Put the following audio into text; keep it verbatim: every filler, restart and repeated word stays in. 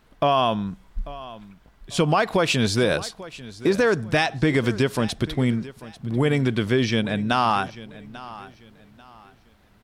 Um, um, so my question is this. So question is, this. is there that big of a difference between winning the division and not?